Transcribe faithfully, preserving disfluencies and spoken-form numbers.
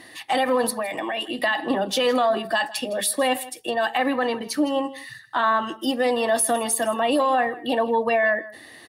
and everyone's wearing them, right? You got, you know, J-Lo, you've got Taylor Swift, you know, everyone in between, um, even, you know, Sonia Sotomayor, you know, will wear